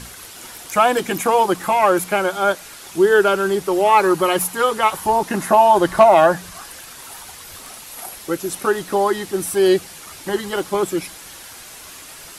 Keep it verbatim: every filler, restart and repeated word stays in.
Trying to control the car is kind of uh, weird underneath the water, but I still got full control of the car, which is pretty cool. You can see, maybe you can get a closer